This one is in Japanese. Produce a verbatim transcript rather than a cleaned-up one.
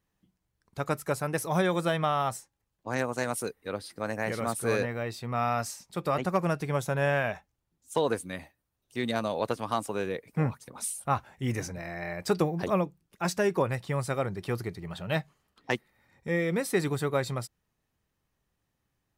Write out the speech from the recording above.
高塚さんです。おはようございます。おはようございます。よろしくお願いします。よろしくお願いします。ちょっと暖かくなってきましたね。はい、そうですね。急にあの私も半袖で今日は来てます。うん、あ、いいですね。ちょっと、はい、あの明日以降ね気温下がるんで気をつけていきましょうね。はい。えー、メッセージご紹介します。